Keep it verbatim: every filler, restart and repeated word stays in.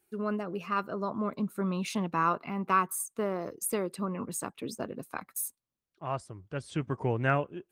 the one that we have a lot more information about, and that's the serotonin receptors that it affects. Awesome. That's super cool. Now,